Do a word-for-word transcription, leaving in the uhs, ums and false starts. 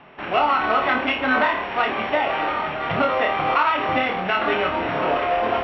Well, look, I'm taking her back, like you said. Listen, I said nothing of the sort.